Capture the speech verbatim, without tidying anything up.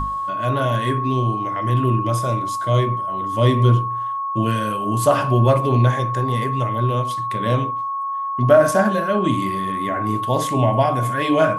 انا ابنه عامل له مثلا السكايب او الفايبر، و- وصاحبه برضه من الناحيه التانيه ابنه عمل له نفس الكلام. بقى سهل قوي يعني يتواصلوا مع بعض في اي وقت.